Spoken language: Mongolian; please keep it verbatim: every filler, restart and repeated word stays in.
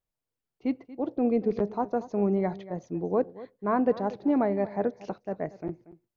Тэд үр дүнгийн төлөө тооцоолсон үнийг авч байсан бөгөөд наандаж албаны маягаар хариуцлагатай байсан.